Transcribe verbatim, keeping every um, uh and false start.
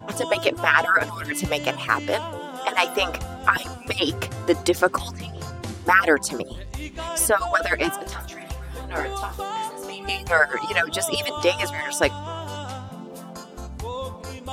to make it matter in order to make it happen. And I think I make the difficulty matter to me. So whether it's a tough training run or a tough business meeting or, you know, just even days where you're just like,